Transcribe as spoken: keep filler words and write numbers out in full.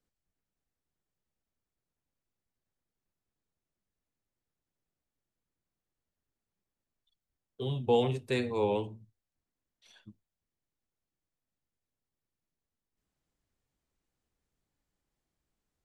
Um bom de terror.